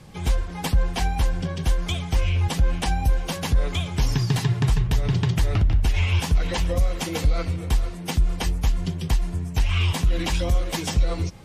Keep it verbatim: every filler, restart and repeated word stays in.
I got broad in Atlanta. Credit card and scammers.